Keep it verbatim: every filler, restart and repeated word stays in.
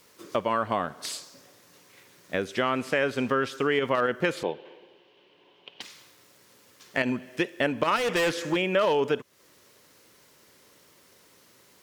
of our hearts. As John says in verse three of our epistle, and, th- and by this we know that